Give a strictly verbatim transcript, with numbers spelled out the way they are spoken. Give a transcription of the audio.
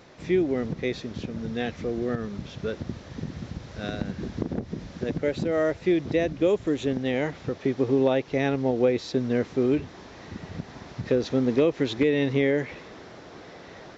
few worm casings from the natural worms, but uh, of course there are a few dead gophers in there for people who like animal waste in their food, because when the gophers get in here,